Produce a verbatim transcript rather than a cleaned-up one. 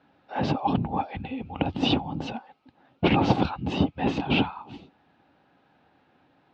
also auch nur eine Emulation sein, schloss Franzi messerscharf.